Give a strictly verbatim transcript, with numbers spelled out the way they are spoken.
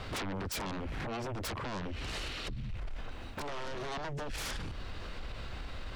Prohibition. Wir sind zu kommen.